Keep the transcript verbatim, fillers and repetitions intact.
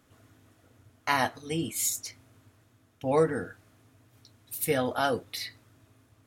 At least. Border. Fill out.